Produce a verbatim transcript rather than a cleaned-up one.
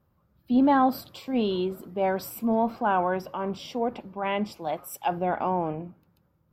Female trees bear small flowers on short branchlets of their own.